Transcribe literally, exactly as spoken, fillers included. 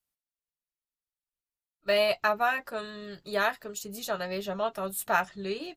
Ben, avant, comme hier, comme je t'ai dit, j'en avais jamais entendu parler.